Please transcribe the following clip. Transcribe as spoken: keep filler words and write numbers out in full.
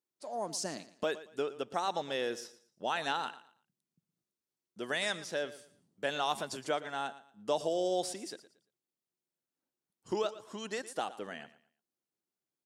That's all I'm saying. But the, the problem is, why not? The Rams have been an offensive juggernaut the whole season. Who, who did stop the Rams?